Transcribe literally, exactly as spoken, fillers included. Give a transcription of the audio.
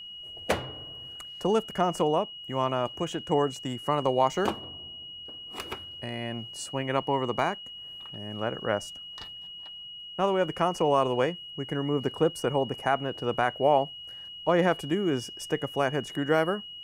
To lift the console up, you want to push it towards the front of the washer and swing it up over the back and let it rest. Now that we have the console out of the way, we can remove the clips that hold the cabinet to the back wall. All you have to do is stick a flathead screwdriver